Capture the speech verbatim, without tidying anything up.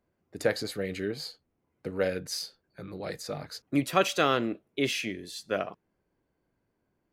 the Texas Rangers, the Reds, and the White Sox. You touched on issues, though.